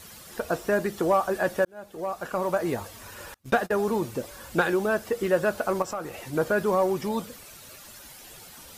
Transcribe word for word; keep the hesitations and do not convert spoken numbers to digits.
الثابت والأتمات والكهربائية. بعد ورود معلومات إلى ذات المصالح مفادها وجود